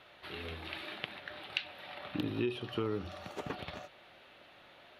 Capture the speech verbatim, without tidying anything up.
Здесь вот тоже